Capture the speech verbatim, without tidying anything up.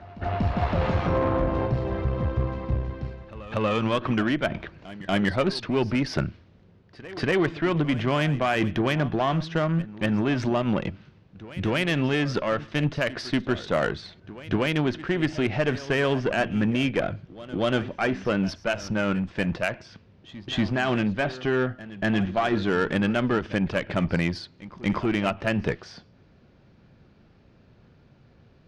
Hello and welcome to Rebank. I'm your host, Will Beeson. Today we're thrilled to be joined by Dwayna Blomstrom and Liz Lumley. Dwayna and Liz are fintech superstars. Dwayna was previously head of sales at Meniga, one of Iceland's best-known fintechs. She's now an investor and advisor in a number of fintech companies, including Authentics.